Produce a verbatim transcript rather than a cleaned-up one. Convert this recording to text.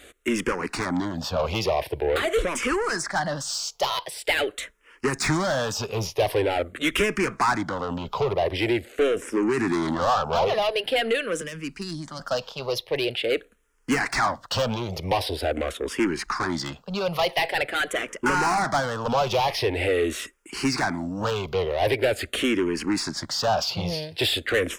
he's built like Cam Newton, so he's off the board. I think so, Tua's kind of st- stout. Yeah, Tua is, is definitely not. A, you can't be a bodybuilder and be a quarterback because you need full fluidity in your arm, right? I don't know. I mean, Cam Newton was an M V P. He looked like he was pretty in shape. Yeah, Cal, Cam Newton's muscles had muscles. He was crazy. When you invite that kind of contact. Lamar, uh, by the way, Lamar Jackson has, he's gotten way bigger. I think that's a key to his recent success. He's mm-hmm. just a trans,